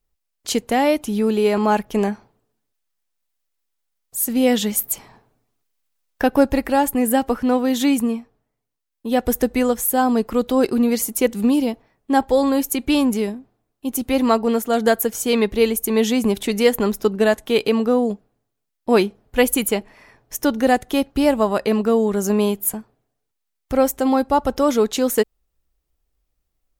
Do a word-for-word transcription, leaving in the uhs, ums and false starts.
Читает Юлия Маркина. Свежесть. Какой прекрасный запах новой жизни. Я поступила в самый крутой университет в мире на полную стипендию, и теперь могу наслаждаться всеми прелестями жизни в чудесном студгородке эм гэ у. Ой, простите, в студгородке первого эм гэ у, разумеется. Просто мой папа тоже учился